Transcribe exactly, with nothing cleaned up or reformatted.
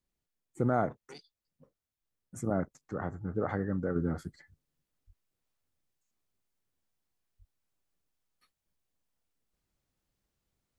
سمعت سمعت تبقى هتبقى حاجه جامده قوي دي على فكره.